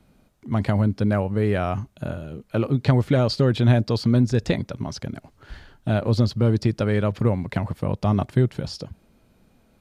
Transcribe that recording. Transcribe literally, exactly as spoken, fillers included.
man kanske inte når via, eh, eller kanske flera storageenheter som inte är tänkt att man ska nå. Eh, och sen så behöver vi titta vidare på dem och kanske få ett annat fotfäste.